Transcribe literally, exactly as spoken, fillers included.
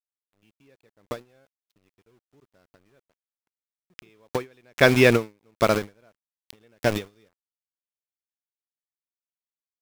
diría que a campaña se lle quedou curta a candidata, que o apoio a Elena Candia non, non para de medrar. Elena Candia, bo día.